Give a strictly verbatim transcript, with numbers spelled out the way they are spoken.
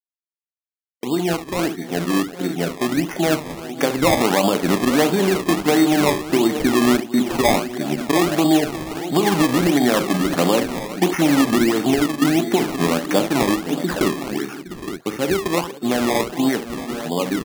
Вы не останетесь на неосудительно, когда бы вам эти предложили со своими настойчивыми и краткими просьбами, вы убедили меня опубликовать очень небрежные и неточные рассказы о моих путешествиях. Посоветовав на нас несколько молодых